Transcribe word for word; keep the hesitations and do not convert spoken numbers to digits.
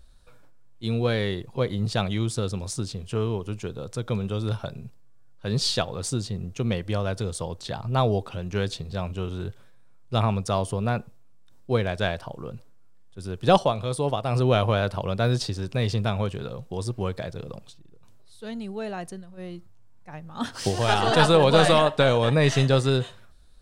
因为会影响 user 什么事情，所以我就觉得这根本就是很很小的事情，就没必要在这个时候加。那我可能就会倾向就是让他们知道说，那未来再来讨论，就是比较缓和说法，当然是未来会来讨论，但是其实内心当然会觉得我是不会改这个东西的。所以你未来真的会改吗？不会啊，就是我就说，对我内心就是